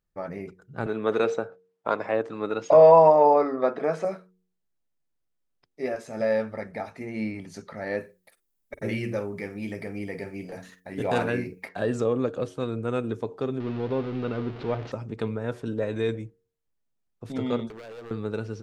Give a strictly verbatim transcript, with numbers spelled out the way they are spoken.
عن إيه؟ عن المدرسة، عن حياة المدرسة. آه المدرسة. يا سلام رجعتني لذكريات فريدة وجميلة جميلة جميلة، أيوة انا عايز عليك. عايز اقول لك اصلا ان انا اللي فكرني بالموضوع ده ان انا قابلت واحد صاحبي كان معايا في الاعدادي، فافتكرت امم. بقى ايام المدرسة.